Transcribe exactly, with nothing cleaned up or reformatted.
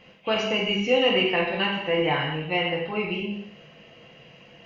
Questa edizione dei campionati italiani venne poi vinta